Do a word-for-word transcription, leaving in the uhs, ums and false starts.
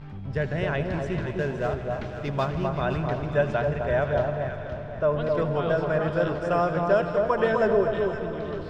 जॾहिं I T C हितल जा तिमाही माली नतीजा ज़ाहिर कया विया त उन जो होटल मैनेजर उत्साह विचार टुप ॾियण लॻो।